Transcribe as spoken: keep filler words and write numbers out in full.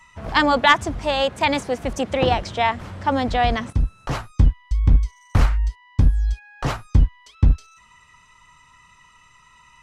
And we're about to play tennis with fifty-three Extra. Come and join us.